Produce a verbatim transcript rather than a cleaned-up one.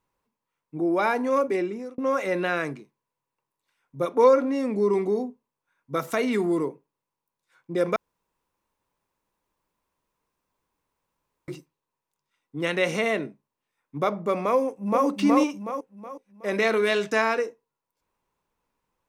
ngu wanyoɓe lirno e nange, ba ɓorni nguru ngu ba fayi wuro, nde mba nyande hen mbabba maw mawkini e nder weltare